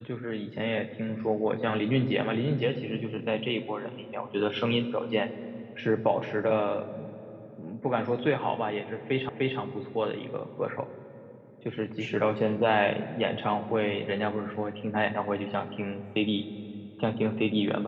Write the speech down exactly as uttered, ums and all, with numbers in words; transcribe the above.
就是以前也听说过像林俊杰嘛，林俊杰其实就是在这一波人里面，我觉得声音条件是保持的，嗯，不敢说最好吧，也是非常非常不错的一个歌手。就是即使是。到现在演唱会，人家不是说听他演唱会就像听 C D，像听 C D 原版。